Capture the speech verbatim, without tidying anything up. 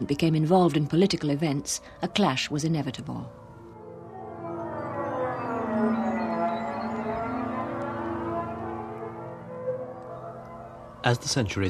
became involved in political events, a clash was inevitable. As the centuries